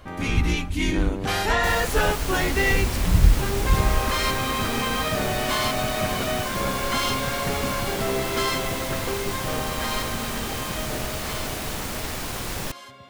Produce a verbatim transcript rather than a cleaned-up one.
P D Q has a play date.